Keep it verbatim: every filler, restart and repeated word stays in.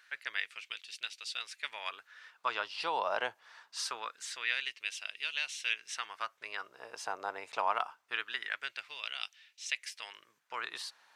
mig först möjligtvis nästa svenska val vad jag gör, så, så jag är lite mer så här, jag läser sammanfattningen eh, sen när ni är klara hur det blir. Jag behöver inte höra sexton